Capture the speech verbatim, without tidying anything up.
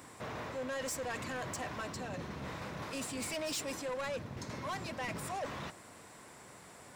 You'll notice that I can't tap my toe. If you finish with your weight on your back foot,